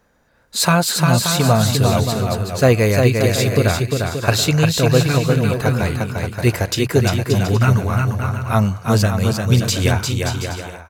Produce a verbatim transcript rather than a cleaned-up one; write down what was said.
सा-सोनाब सीमा ओनसोलाव जायगायारि टेक्सिफोरा हारसिङै दावबायग्राफोरनि थाखाय रैखाथि गोनां नंगौना नङा आं मोजाङै मिन्थिया।